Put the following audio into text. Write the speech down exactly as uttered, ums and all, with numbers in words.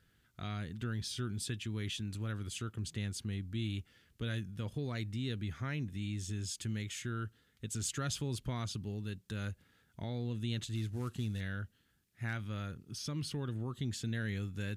uh, during certain situations, whatever the circumstance may be. But I, the whole idea behind these is to make sure it's as stressful as possible, that uh, all of the entities working there have uh, some sort of working scenario that